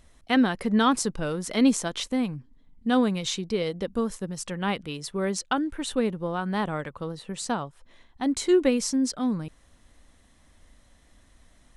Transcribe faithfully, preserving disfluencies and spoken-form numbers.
Emma could not suppose any such thing, knowing as she did that both the Mister Knightleys were as unpersuadable on that article as herself, and two basins only